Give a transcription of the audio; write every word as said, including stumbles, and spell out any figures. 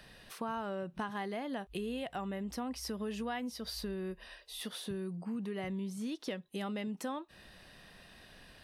fois euh, parallèles et en même temps qui se rejoignent sur ce sur ce goût de la musique et en même temps